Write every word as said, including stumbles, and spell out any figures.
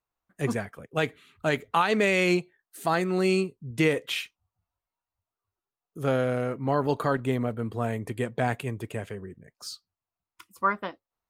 Exactly. like, like I may finally ditch the Marvel card game I've been playing to get back into Cafe Remix. It's worth it.